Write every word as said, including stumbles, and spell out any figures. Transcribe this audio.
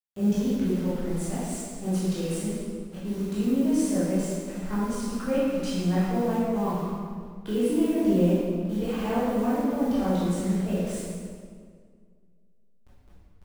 Indeed, beautiful princess, answered Jason. If you would do me this service, I promise to be grateful to you my whole life long. Gazing at Medea, he beheld a wonderful intelligence in her face.